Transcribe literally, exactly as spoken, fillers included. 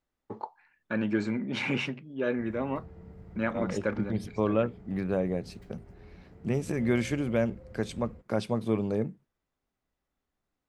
Çok hani gözüm gelmedi ama ne Ha, yapmak isterdim ekstrem demek istedim. sporlar güzel gerçekten. Neyse görüşürüz, ben kaçmak kaçmak zorundayım.